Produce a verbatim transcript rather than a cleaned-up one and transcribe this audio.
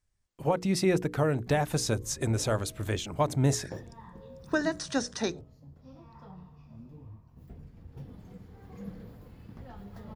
What do you see as the current deficits in the service provision? What's missing? Well, let's just take